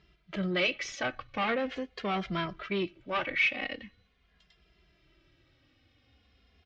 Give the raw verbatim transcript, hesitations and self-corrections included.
The lakes suck part of the Twelve Mile Creek watershed.